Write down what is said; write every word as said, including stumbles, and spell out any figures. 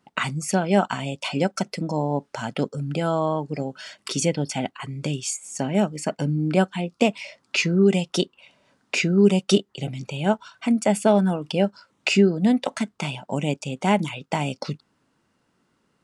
안 써요. 아예 달력 같은 거 봐도 음력으로 기재도 잘 안 돼 있어요. 그래서 음력할 때 규래기, 규래기 이러면 돼요. 한자 써 놓을게요. 규는 똑같아요. 오래되다, 날다의 구